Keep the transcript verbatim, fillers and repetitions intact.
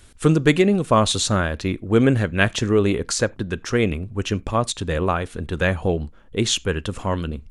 From the beginning of our society, women have naturally accepted the training which imparts to their life and to their home a spirit of harmony.